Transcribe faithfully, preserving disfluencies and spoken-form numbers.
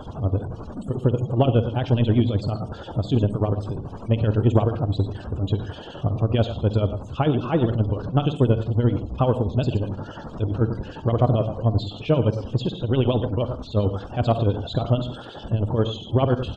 Uh, the, for, for the, a lot of the actual names are used, like it's not a pseudonym for Robert. The main character is Robert, obviously referring to uh, our guest, but uh, highly, highly recommended book. Not just for the very powerful message in it that we've heard Robert talk about on this show, but it's just a really well written book. So hats off to Scott Hunt, and of course Robert